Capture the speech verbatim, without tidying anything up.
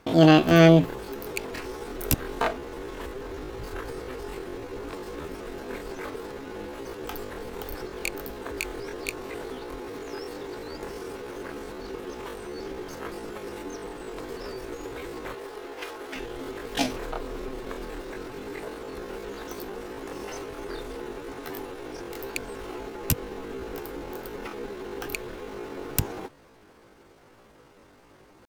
you know, um,